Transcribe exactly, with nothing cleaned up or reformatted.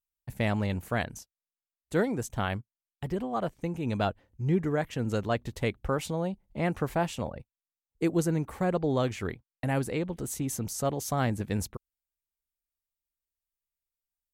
my family and friends. During this time, I did a lot of thinking about new directions I'd like to take personally and professionally. It was an incredible luxury, and I was able to see some subtle signs of inspiration.